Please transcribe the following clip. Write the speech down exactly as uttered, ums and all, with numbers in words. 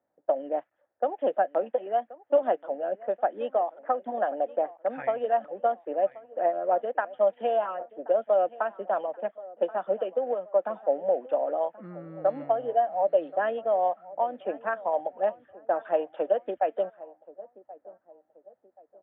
動嘅。咁其實佢哋咧都係同樣缺乏呢個溝通能力嘅，咁所以咧好多時咧誒或者搭錯車啊，遲咗個巴士站落車，其實佢哋都會覺得好無助咯。嗯。咁所以咧，我哋而家呢個安全卡項目咧，就係除咗自閉症係除咗自閉症係除咗自閉症。